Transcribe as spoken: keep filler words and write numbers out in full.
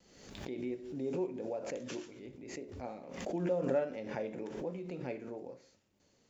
okay they they wrote in the WhatsApp group okay they said uh cool down run and hydro what do you think hydro was